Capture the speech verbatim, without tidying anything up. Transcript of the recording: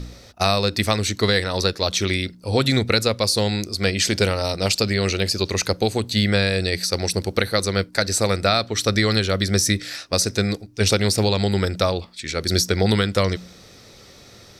ale tí fanúšikovia ich naozaj tlačili. Hodinu pred zápasom sme išli teda na, na štadión, že nech si to troška pofotíme, nech sa možno poprechádzame, kade sa len dá po štadióne, že aby sme si, vlastne ten, ten štadión sa volá Monumental, čiže aby sme si ten monumentálny